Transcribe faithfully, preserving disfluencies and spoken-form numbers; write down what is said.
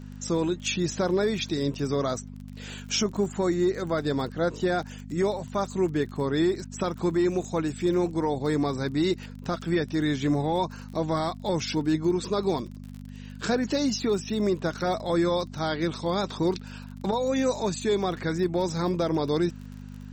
سال چی سرنوشت انتظار است. شکوفایی و دموکراتیا یا فقر و بیکاری، سرکوبی مخالفین و گروه‌های مذهبی، تقویت رژیم‌ها و آشوب گرسنگان. خریطه سیاسی منطقه آیا تغییر خواهد خورد و آیا آسیای مرکزی باز هم در مدار